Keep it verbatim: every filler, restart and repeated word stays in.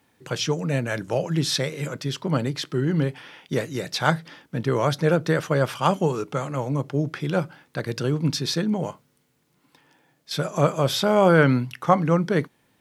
Depression er en alvorlig sag, og det skulle man ikke spøge med. Ja, ja tak, men det er jo også netop derfor, jeg fraråder børn og unge at bruge piller, der kan drive dem til selvmord. Så, og, og så øhm, kom Lundbæk